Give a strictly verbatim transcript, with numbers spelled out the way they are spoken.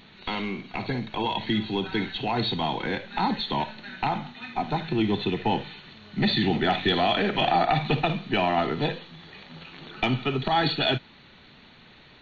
Um, I think a lot of people would think twice about it. I'd stop. I'd, I'd happily go to the pub. Missus wouldn't be happy about it, but I, I'd, I'd be all right with it. And for the price that... I'd